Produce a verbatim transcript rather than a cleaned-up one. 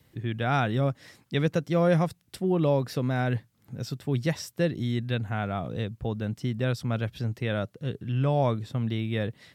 hur det är. Jag, jag vet att jag har haft två lag som är, alltså två gäster i den här eh, podden tidigare som har representerat eh, lag som ligger